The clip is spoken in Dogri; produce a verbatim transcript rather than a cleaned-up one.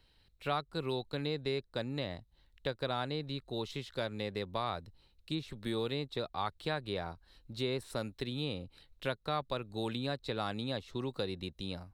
ट्रक रोकने दे कन्नै टकराने दी कोशश करने दे बाद किश ब्यौरें च आखेआ गेआ जे संतरियें ट्रक्का पर गोलियां चलानियां शुरू करी दित्तियां।